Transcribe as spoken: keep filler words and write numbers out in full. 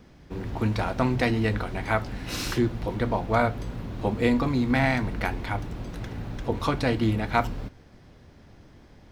คุณจ๋าต้องใจเย็นๆก่อนนะครับคือผมจะบอกว่าผมเองก็มีแม่เหมือนกันครับผมเข้าใจดีนะครับ